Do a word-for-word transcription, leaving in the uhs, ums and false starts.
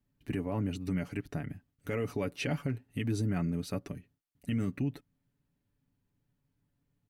Перевал между двумя хребтами. Горой Хлад-Чахаль и Безымянной высотой. Именно тут